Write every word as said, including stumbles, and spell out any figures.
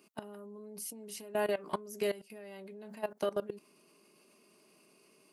Eee, bunun için bir şeyler yapmamız gerekiyor. Yani günlük hayatta alabil